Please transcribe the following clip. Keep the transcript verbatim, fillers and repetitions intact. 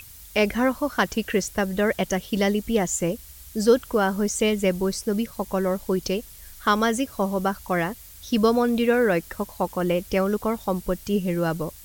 এঘাৰশ ষাঠি খ্ৰীষ্টাব্দৰ এটা শিলালিপি আছে য'ত কোৱা হৈছে যে বৈষ্ণৱীসকলৰ সৈতে সামাজিক সহবাস কৰা শিৱ মন্দিৰৰ ৰক্ষকসকলে তেওঁলোকৰ সম্পত্তি হেৰুৱাব।